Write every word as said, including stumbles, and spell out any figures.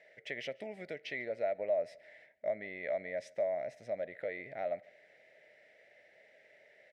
És a túlfűtöttség igazából az, ami, ami ezt, a, ezt az amerikai állam